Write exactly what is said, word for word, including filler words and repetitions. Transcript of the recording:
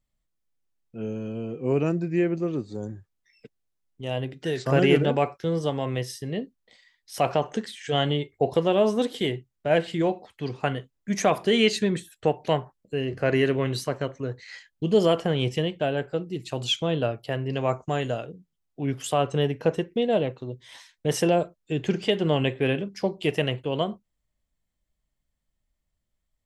Ee, öğrendi diyebiliriz yani. Yani bir de Sana kariyerine göre baktığın zaman Messi'nin sakatlık şu hani o kadar azdır ki belki yoktur. Hani üç haftaya geçmemiştir toplam e, kariyeri boyunca sakatlığı. Bu da zaten yetenekle alakalı değil. Çalışmayla, kendine bakmayla, uyku saatine dikkat etmeyle alakalı. Mesela e, Türkiye'den örnek verelim. Çok yetenekli olan